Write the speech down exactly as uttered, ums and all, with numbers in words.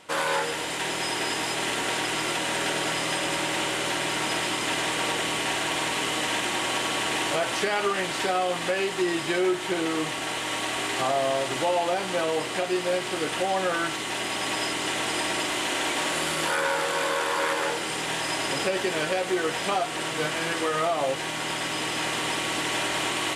That chattering sound may be due to uh, the ball end mill cutting into the corners and taking a heavier cut than anywhere else.